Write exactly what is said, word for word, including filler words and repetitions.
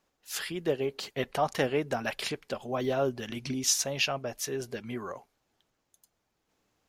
Friedrich est enterré dans la crypte royale de l'église Saint-Jean-Baptiste de Mirow.